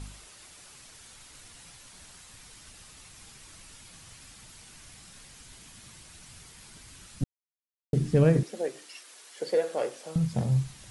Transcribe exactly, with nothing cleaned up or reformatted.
C'est vrai, c'est vrai. Je suis assez d'accord avec ça. ça